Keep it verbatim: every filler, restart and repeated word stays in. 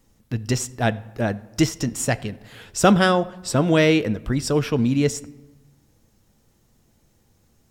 a, dis, a, a distant second. Somehow, some way in the pre-social media